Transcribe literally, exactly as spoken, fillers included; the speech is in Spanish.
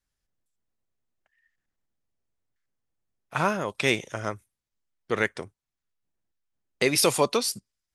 Ah, ok, ajá, correcto. He visto fotos